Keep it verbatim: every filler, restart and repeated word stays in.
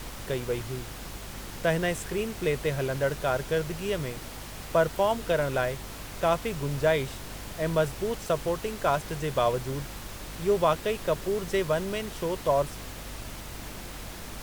कई वई हुई त हिन स्क्रीन प्ले ते हलंदड़ कारकर्दगीअ में परफ़ार्म करण लाइ काफ़ी गुंजाइश ऐं मज़बूत सपोर्टिंग कास्ट जे बावजूदि इहो वाक़ई कपूर जे वन मैन शो तौरु